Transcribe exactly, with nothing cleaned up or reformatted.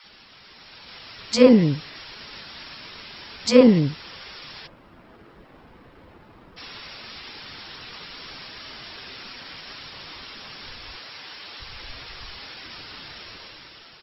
gin, gin.